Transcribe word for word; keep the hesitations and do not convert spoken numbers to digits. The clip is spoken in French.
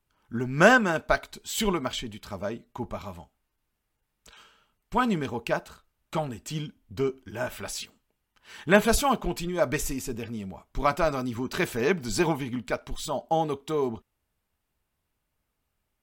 le même impact sur le marché du travail qu'auparavant. Point numéro quatre, qu'en est-il de l'inflation ? L'inflation a continué à baisser ces derniers mois, pour atteindre un niveau très faible de zéro virgule quatre pour cent en octobre